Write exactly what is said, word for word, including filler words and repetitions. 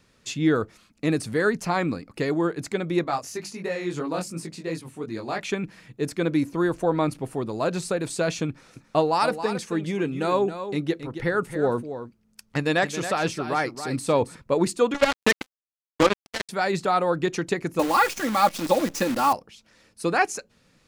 this year. And it's very timely, okay? We're, it's going to be about sixty days or less than sixty days before the election. It's going to be three or four months before the legislative session. A lot, a of, lot things of things for you to you know, know and get and prepared, get prepared for, for and then exercise, and then exercise your, rights. your rights. And so, but we still do have tickets. Go to values dot org, get your tickets. The live stream option is only ten dollars. So that's